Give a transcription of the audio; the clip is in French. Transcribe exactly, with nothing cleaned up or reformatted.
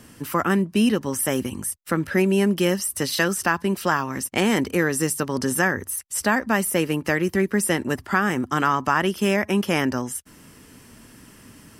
For unbeatable savings, from premium gifts to show-stopping flowers and irresistible desserts, start by saving thirty-three percent with Prime on all body care and candles.